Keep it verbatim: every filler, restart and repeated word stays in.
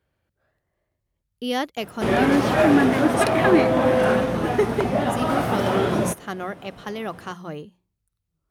ইয়াত এখন্তৰ যিবোৰ প্ৰদৰ্শন স্থানৰ এফালে ৰখা হয়